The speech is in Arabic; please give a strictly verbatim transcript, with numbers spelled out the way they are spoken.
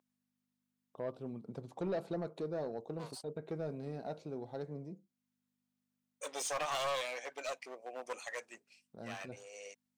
قاتل مد... انت بت- كل افلامك كده وكل مسلسلاتك كده ان هي قتل وحاجات من دي؟ بصراحة اه يعني بحب القتل والغموض والحاجات دي. لا انت يعني